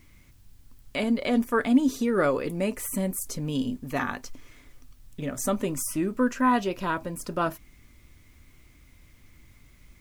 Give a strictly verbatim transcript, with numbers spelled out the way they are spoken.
And and for any hero, it makes sense to me that, you know, something super tragic happens to Buffy.